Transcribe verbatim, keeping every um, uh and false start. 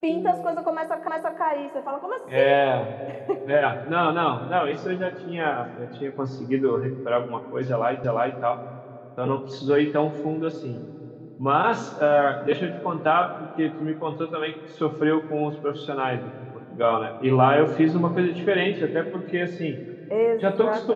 pinta, as coisas começam, começam a cair. Você fala, como assim? É, é. Não, não, não. Isso eu já tinha, já tinha conseguido recuperar alguma coisa lá e lá e tal. Então não precisou ir tão fundo assim. Mas, uh, deixa eu te contar, porque tu me contou também que tu sofreu com os profissionais em Portugal, né? E lá eu fiz uma coisa diferente, até porque, assim, Exatamente. já estou acostumado